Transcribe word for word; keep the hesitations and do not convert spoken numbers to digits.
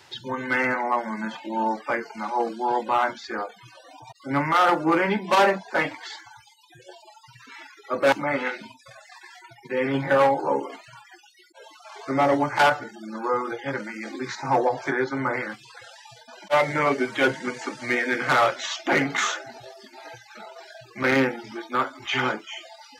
There's one man alone in this world facing the whole world by himself. And no matter what anybody thinks about man, Danny Harold Rowland, no matter what happens in the road ahead of me, at least I'll walk it as a man. I know the judgments of men and how it stinks. Man does not judge.